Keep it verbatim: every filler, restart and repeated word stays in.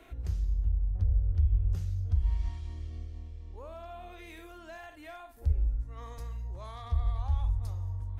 Oh, you let your feet run wild.